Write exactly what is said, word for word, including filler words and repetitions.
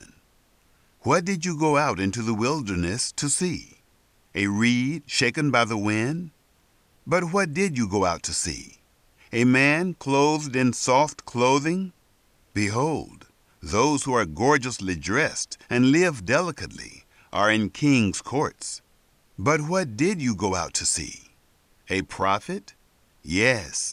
What did you go out into the wilderness to see? A reed shaken by the wind? But what did you go out to see? A man clothed in soft clothing? Behold, those who are gorgeously dressed and live delicately are in kings' courts. But what did you go out to see? A prophet? Yes,